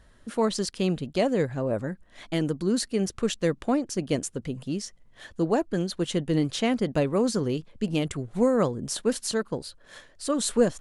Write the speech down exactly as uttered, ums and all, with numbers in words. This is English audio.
Forces came together, however, and the Blueskins pushed their points against the Pinkies. The weapons, which had been enchanted by Rosalie, began to whirl in swift circles, so swift